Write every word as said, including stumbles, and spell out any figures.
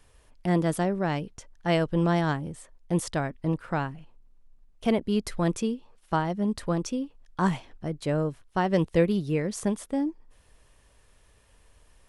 And as I write, I open my eyes and start and cry. Can it be twenty, five and twenty? Aye, by Jove, five and thirty years since then?